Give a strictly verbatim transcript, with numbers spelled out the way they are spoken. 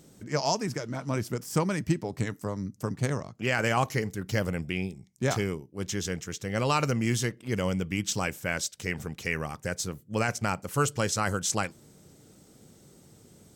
You know, all these guys, Matt Money Smith, so many people came from from K-Rock. Yeah, they all came through Kevin and Bean, yeah. too, which is interesting. And a lot of the music, you know, in the Beach Life Fest came from K-Rock. That's a well, that's not the first place I heard Slight.